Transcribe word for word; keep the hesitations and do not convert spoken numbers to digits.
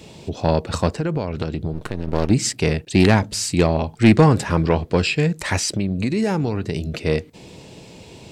ها به خاطر بارداری ممکنه با ریسک ریلپس یا ریباند همراه باشه، تصمیم گیری در مورد اینکه